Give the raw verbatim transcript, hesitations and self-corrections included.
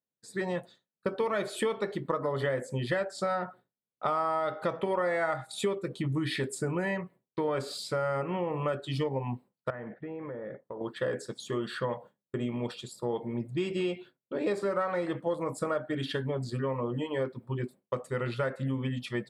которая все-таки продолжает снижаться, которая все-таки выше цены, то есть ну, на тяжелом таймфрейме получается все еще преимущество от медведей. Но если рано или поздно цена перешагнет зеленую линию, это будет подтверждать или увеличивать